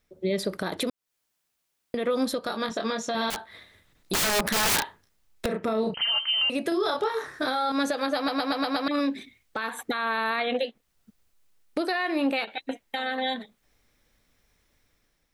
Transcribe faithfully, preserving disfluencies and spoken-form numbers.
Dia suka, cuma cenderung suka masak-masak yang kayak berbau gitu apa eh, masak-masak ma- ma- ma- ma- ma- ma- pasta yang kayak bukan yang kayak pasta